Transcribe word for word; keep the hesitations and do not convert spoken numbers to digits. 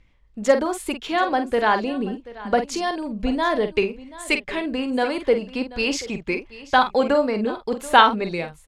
ਜਦੋਂ ਸਿੱਖਿਆ ਮੰਤਰਾਲੇ ਨੇ ਬੱਚਿਆਂ ਨੂੰ ਬਿਨਾਂ ਰੱਟੇ ਸਿੱਖਣ ਦੇ ਨਵੇਂ ਤਰੀਕੇ ਪੇਸ਼ ਕੀਤੇ ਤਾਂ ਉਦੋਂ ਮੈਨੂੰ ਉਤਸ਼ਾਹ ਮਿਲਿਆ।